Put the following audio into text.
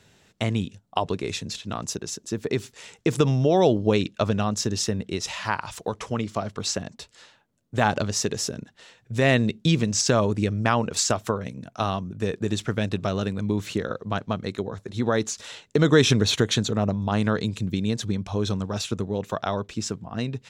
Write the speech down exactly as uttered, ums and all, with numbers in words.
any obligations to non-citizens. If if if the moral weight of a non-citizen is half or twenty-five percent that of a citizen, then even so, the amount of suffering um, that, that is prevented by letting them move here might, might make it worth it. He writes, immigration restrictions are not a minor inconvenience we impose on the rest of the world for our peace of mind.